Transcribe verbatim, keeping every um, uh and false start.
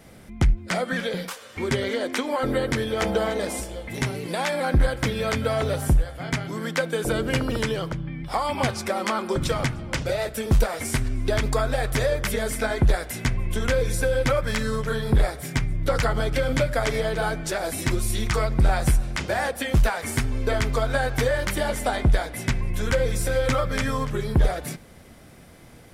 Every day, we they hear two hundred million dollars, nine hundred million dollars. We return to seven million. How much can man go chop? Betting tax, then collect eight years like that. Today you say no be you bring that. Talk am again, make I hear that jazz. You go see cutlass. Betting tax, then collect eight years like that. Today you say no be you bring that.